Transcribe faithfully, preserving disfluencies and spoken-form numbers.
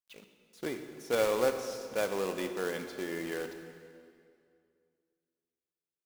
tree. Sweet. So let's dive a little deeper into your